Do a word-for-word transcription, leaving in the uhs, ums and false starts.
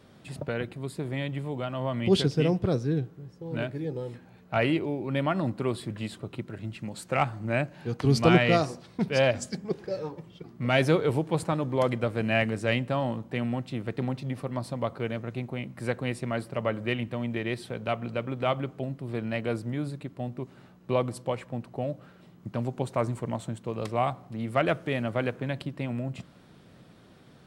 A gente espera que você venha divulgar novamente. Poxa, aqui, será um prazer. É uma né? alegria enorme. Aí o, o Neymar não trouxe o disco aqui para a gente mostrar, né? Eu trouxe, mas, tá no carro. É, no carro. Mas eu, eu vou postar no blog da Venegas, aí então tem um monte, vai ter um monte de informação bacana para quem conhe, quiser conhecer mais o trabalho dele. Então o endereço é w w w ponto venegas music ponto blogspot ponto com. Então vou postar as informações todas lá e vale a pena, vale a pena que tem um monte